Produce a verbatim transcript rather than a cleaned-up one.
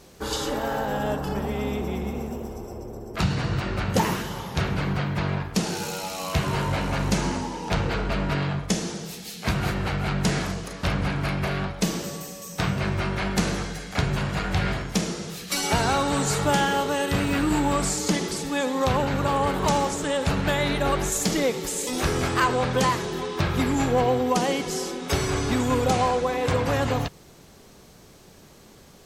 I were black, you were white. You would always win the